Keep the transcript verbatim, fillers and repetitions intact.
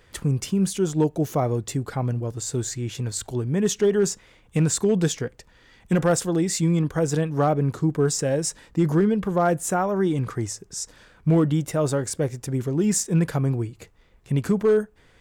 between Teamsters Local five oh two Commonwealth Association of School Administrators and the school district. In a press release, Union President Robin Cooper says the agreement provides salary increases. More details are expected to be released in the coming week. Kenny Cooper,